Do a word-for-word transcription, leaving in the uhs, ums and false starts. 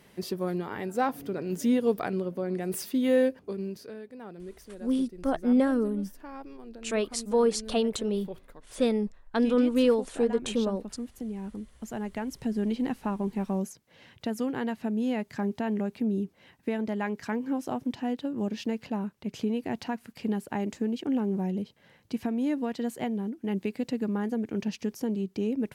Manche wollen nur einen Saft und einen Sirup, andere wollen ganz viel. Und äh, genau, dann mixen wir das mit denen zusammen, wenn sie Lust haben. Und dann Drake's voice came to me, thin and unreal through the tumult. Vor fünfzehn Jahren aus einer ganz persönlichen Erfahrung heraus. Der Sohn einer Familie erkrankte an Leukämie. Während der langen Krankenhausaufenthalte wurde schnell klar, der Klinikalltag für Kinder ist eintönig und langweilig. Die Familie wollte das ändern und entwickelte gemeinsam mit Unterstützern die Idee, mit